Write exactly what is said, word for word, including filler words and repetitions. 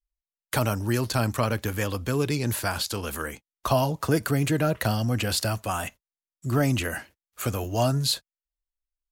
Count on real-time product availability and fast delivery. Call, click Grainger dot com, or just stop by. Grainger, for the ones